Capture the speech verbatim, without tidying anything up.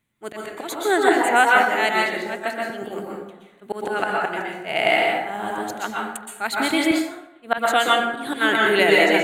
Mutta koska sä et saa sieltä äidillisessä, vaikka sitä niinku, puhutaan vaikka nyt tuosta Kashmirista, niin vaikka se on ihanan ylellinen